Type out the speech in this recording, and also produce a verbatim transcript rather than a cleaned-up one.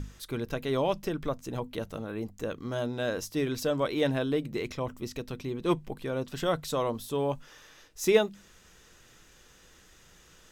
skulle tacka ja till platsen i Hockeyettan eller inte. Men eh, styrelsen var enhällig. Det är klart vi ska ta klivet upp och göra ett försök, sa de. Så sent